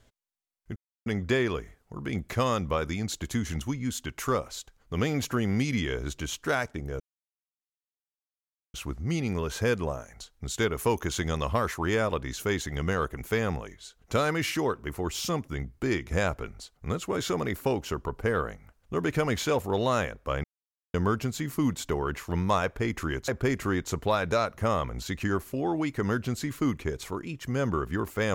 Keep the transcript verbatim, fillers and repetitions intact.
It's happening daily. We're being conned by the institutions we used to trust. The mainstream media is distracting us with meaningless headlines instead of focusing on the harsh realities facing American families. Time is short before something big happens, and that's why so many folks are preparing. They're becoming self-reliant by emergency food storage from My Patriots. My Patriot Supply dot com and secure four-week emergency food kits for each member of your family.